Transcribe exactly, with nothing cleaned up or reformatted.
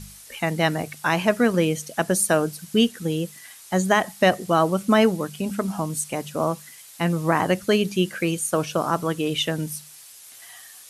pandemic, I have released episodes weekly as that fit well with my working from home schedule and radically decreased social obligations.